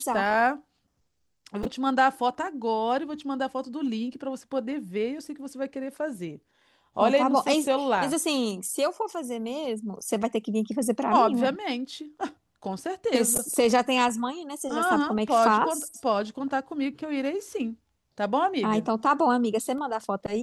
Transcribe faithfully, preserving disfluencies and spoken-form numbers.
tá? Eu vou te mandar a foto agora e vou te mandar a foto do link para você poder ver. Eu sei que você vai querer fazer. Então, Olha aí tá no bom. seu Mas, celular. mas assim, se eu for fazer mesmo, você vai ter que vir aqui fazer pra mim, né? Obviamente. Com Porque certeza. Você já tem as manhas, né? Você já sabe Aham, como é que pode, cont- faz. pode contar comigo que eu irei sim. Tá bom, Ah, amiga? então tá bom, amiga. Você manda a foto aí?